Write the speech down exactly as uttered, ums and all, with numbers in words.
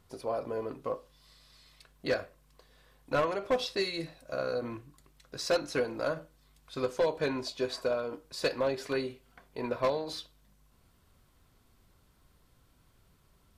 That's why at the moment, but yeah. Now I'm going to push the um, the sensor in there, so the four pins just uh, sit nicely in the holes.